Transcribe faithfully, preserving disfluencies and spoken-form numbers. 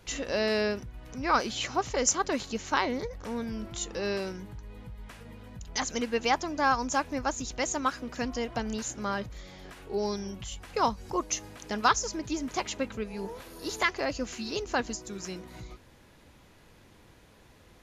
äh, ja, ich hoffe, es hat euch gefallen. Und äh, lasst mir eine Bewertung da und sagt mir, was ich besser machen könnte beim nächsten Mal. Und ja, gut. Dann war's das mit diesem Tech-Spec-Review. Ich danke euch auf jeden Fall fürs Zusehen.